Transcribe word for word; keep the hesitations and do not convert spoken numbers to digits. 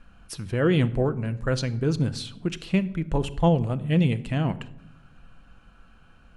It's very important and pressing business, which can't be postponed on any account.